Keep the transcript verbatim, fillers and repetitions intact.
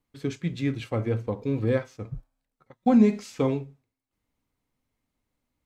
os seus pedidos, fazer a sua conversa, a conexão